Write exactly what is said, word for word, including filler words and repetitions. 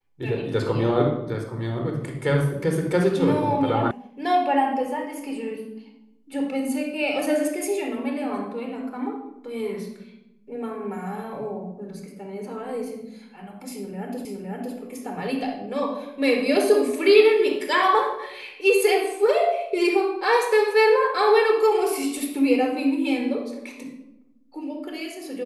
¿Y te, y te has comido algo? ¿Te has comido algo? ¿Qué, qué has, qué has- qué has hecho hoy como para No, no, para empezar, es que yo, yo pensé que, o sea, es que si yo no me levanto de la cama, pues mi mamá o pues, los que están en esa hora dicen, ah, no, pues si no levanto, si no levanto es porque está malita. No, me vio sufrir en mi cama y se fue y dijo, ah, está enferma. Ah, bueno, como si yo estuviera fingiendo. O sea, ¿qué te- ¿cómo crees eso?